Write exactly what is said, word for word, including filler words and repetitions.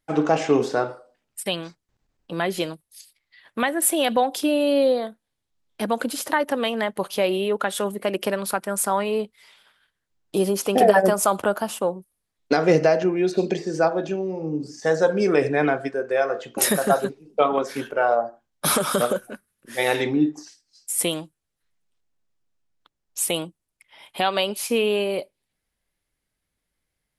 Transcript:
do cachorro, sabe? Sim, imagino. Mas assim, é bom que é bom que distrai também, né? Porque aí o cachorro fica ali querendo sua atenção e, e a gente tem que dar atenção pro cachorro. Na verdade, o Wilson precisava de um César Miller, né, na vida dela, tipo um catador de pão, assim, pra, pra ganhar limites. Sim, sim. Realmente